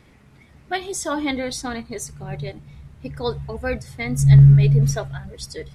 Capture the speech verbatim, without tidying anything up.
When he saw Henderson in his garden, he called over the fence and made himself understood.